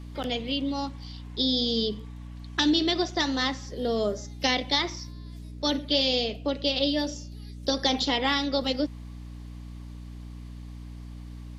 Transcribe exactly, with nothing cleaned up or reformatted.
con el ritmo, y a mí me gustan más los carcas porque, porque ellos tocan charango, me gusta